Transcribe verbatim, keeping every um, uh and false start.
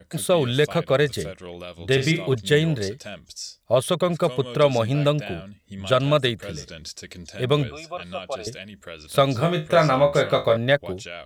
ବଂଶ ଉଲ୍ଲେଖ କରେ ଯେ ଦେବୀ ଉଜ୍ଜୈନରେ ଅଶୋକଙ୍କ ପୁତ୍ର ମହିନ୍ଦଙ୍କୁ ଜନ୍ମ ଦେଇଥିଲେ ଏବଂ ଦୁଇ ବର୍ଷ ପରେ ସଂଘମିତ୍ରା ନାମକ ଏକ କନ୍ୟାକୁ